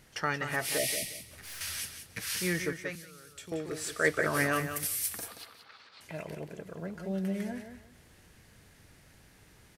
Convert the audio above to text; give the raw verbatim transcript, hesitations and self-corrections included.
trying to have to use your finger or tool to scrape it around. Got a little bit of a wrinkle in there.